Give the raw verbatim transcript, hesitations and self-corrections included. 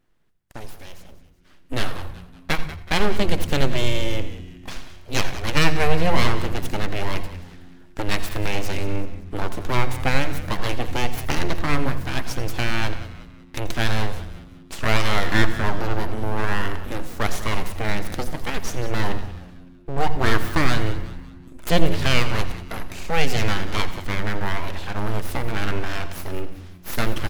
PlayStation. No. I, I don't think it's gonna be... Yeah, like I agree with you, I don't think it's gonna be like the next amazing multiplayer experience, but like if they expand upon what Factions had and kind of try to offer a little bit more, you know, fleshed out experience, because the Factions mode, what were fun, didn't have like a crazy amount of depth, if I remember right. It had only a certain amount of maps and some kind